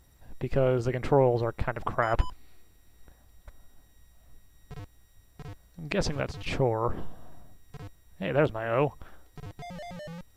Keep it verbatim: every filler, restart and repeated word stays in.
because the controls are kind of crap. I'm guessing that's Chore. Hey, there's my O.